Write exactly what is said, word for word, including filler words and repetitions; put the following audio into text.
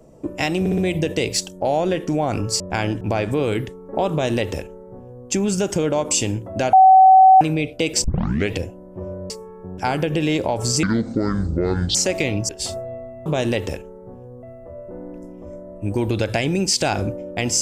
to animate the text all at once and by word or by letter. Choose the third option, that animate text better. Add a delay of zero point one seconds by letter. Go to the timings tab and